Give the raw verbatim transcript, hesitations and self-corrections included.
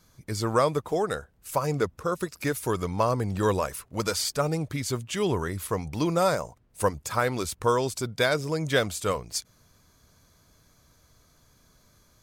is around the corner. Find the perfect gift for the mom in your life with a stunning piece of jewelry from Blue Nile. From timeless pearls to dazzling gemstones.